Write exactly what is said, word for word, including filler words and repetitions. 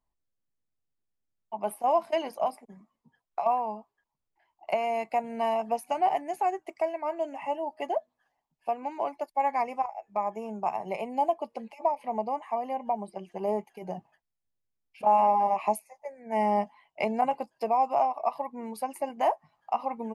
بس هو خلص اصلا. اه. آه، كان. بس انا الناس قعدت تتكلم عنه انه حلو وكده. فالمهم قلت اتفرج عليه بع- بعدين بقى، لان انا كنت متابعه في رمضان حوالي اربع مسلسلات كده. فحسيت ان ان انا كنت بقعد بقى اخرج من المسلسل ده، اخرج من